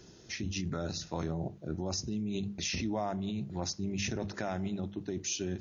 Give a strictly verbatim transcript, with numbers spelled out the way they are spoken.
siedzibę swoją własnymi siłami, własnymi środkami. No tutaj przy